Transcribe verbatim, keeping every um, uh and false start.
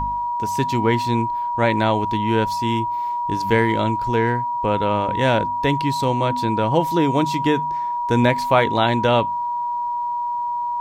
the situation right now with the U F C is very unclear. But uh, yeah, thank you so much, and uh, hopefully once you get the next fight lined up,